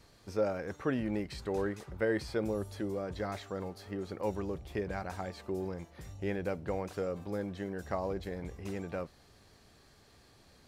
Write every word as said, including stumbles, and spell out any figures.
It's a, a pretty unique story, very similar to uh, Josh Reynolds. He was an overlooked kid out of high school, and he ended up going to Blinn Junior College, and he ended up